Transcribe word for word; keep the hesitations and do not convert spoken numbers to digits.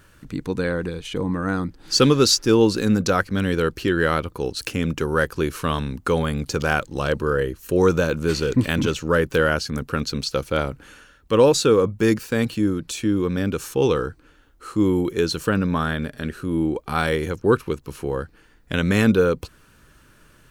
people there to show them around. Some of the stills in the documentary that are periodicals came directly from going to that library for that visit and just right there asking to print some stuff out. But also a big thank you to Amanda Fuller, who is a friend of mine and who I have worked with before. And Amanda